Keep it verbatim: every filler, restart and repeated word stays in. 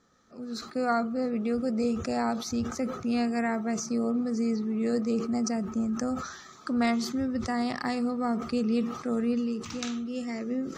उसको आप वीडियो को देख कर आप सीख सकती हैं। अगर आप ऐसी और मज़ीद वीडियो देखना चाहती हैं तो कमेंट्स में बताएं। आई होप आपके लिए ट्यूटोरियल लेके आएंगे हैवी